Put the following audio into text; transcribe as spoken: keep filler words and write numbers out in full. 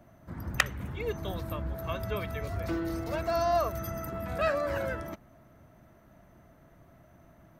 ニュートンさんも誕生日ということでおめでとう